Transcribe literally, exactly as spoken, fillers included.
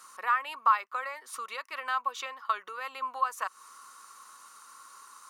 राणी बाय कडेन सूर्यकिरणा भशेन हळदुवें लिंबू आसा.